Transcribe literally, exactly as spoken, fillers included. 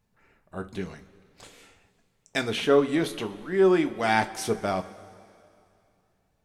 are doing. And the show used to really wax about